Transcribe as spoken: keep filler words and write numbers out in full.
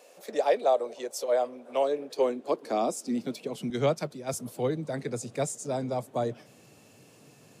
für die Einladung hier zu eurem neuen, tollen Podcast, den ich natürlich auch schon gehört habe, die ersten Folgen. Danke, dass ich Gast sein darf bei